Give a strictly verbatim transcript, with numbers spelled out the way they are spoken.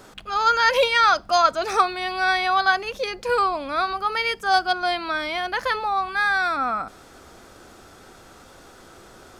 แล้วเวลาที่อยากกอดจะทำยังไงเวลาที่คิดถึงอ่ะมันก็ไม่ได้เจอกันเลยไหมอ่ะได้แค่มองหน้า